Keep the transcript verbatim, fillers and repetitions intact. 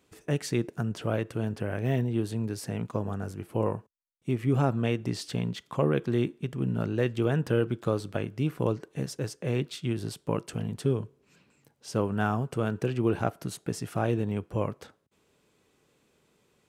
Exit and try to enter again using the same command as before. If you have made this change correctly, it will not let you enter because by default S S H uses port twenty-two. So now to enter you will have to specify the new port.